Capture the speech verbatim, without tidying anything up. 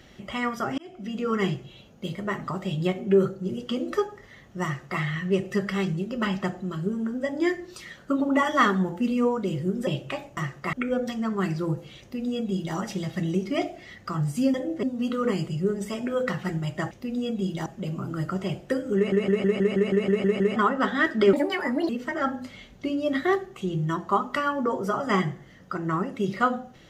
Theo dõi hết video này để các bạn có thể nhận được những cái kiến thức và cả việc thực hành những cái bài tập mà Hương hướng dẫn nhé. Hương cũng đã làm một video để hướng dẫn cách à, cả đưa âm thanh ra ngoài rồi. Tuy nhiên thì đó chỉ là phần lý thuyết. Còn riêng với video này thì Hương sẽ đưa cả phần bài tập. Tuy nhiên thì đó để mọi người có thể tự luyện luyện luyện luyện luyện luyện luyện luyện luyện luyện nói và hát đều giống nhau ở nguyên lý phát âm. Tuy nhiên hát thì nó có cao độ rõ ràng, còn nói thì không.